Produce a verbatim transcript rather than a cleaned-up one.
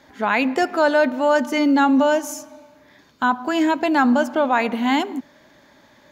Right the coloured words in numbers. आपको यहाँ पे नंबर्स प्रोवाइड हैं